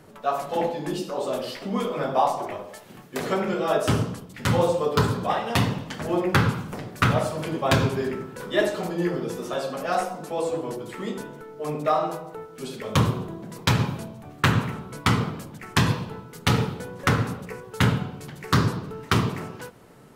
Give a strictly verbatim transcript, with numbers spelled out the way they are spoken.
Dafür braucht ihr nicht außer einen Stuhl und ein Basketball. Wir können bereits die Kreuzheben durch die Beine und das wir die Beine bewegen. Jetzt kombinieren wir das. Das heißt, ich mache erst einen Crossover between und dann durch die Beine.